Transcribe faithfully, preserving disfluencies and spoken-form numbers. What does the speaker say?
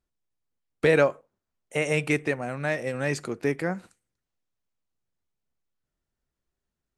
Pero, ¿en, en qué tema? ¿En una, en una discoteca?